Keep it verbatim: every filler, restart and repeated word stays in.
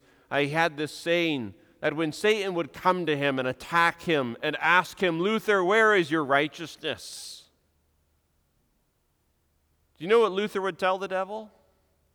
I had this saying that when Satan would come to him and attack him and ask him, Luther, where is your righteousness? Do you know what Luther would tell the devil?